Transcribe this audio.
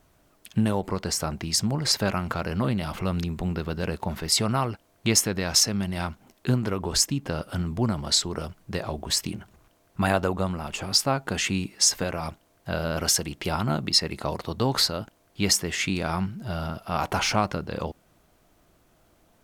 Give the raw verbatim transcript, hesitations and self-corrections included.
Neoprotestantismul, sfera în care noi ne aflăm din punct de vedere confesional, este de asemenea îndrăgostită în bună măsură de Augustin. Mai adăugăm la aceasta că și sfera uh, răsăritiană, Biserica Ortodoxă, este și ea uh, atașată de o